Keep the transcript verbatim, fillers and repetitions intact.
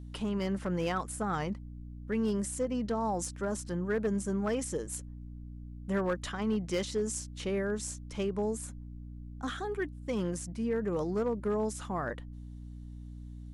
came in from the outside, bringing city dolls dressed in ribbons and laces. There were tiny dishes, chairs, tables, a hundred things dear to a little girl's heart.